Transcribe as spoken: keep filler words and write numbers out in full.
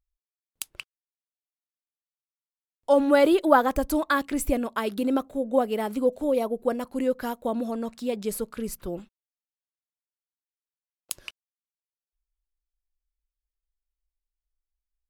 O mweri wa gatatu a Kristiano aingĩ nĩ makũngũagĩra thigũkũ ya gũkua na kũriũka kwa mũhonokia Jesu Kristo.